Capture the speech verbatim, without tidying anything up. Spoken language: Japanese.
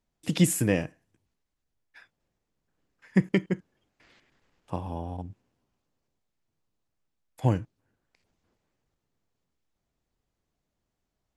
的っすね。ああ、はい。